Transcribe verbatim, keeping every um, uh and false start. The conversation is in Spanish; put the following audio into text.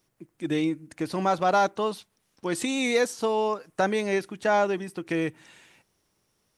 de- que son más baratos. Pues sí, eso también he escuchado, he visto que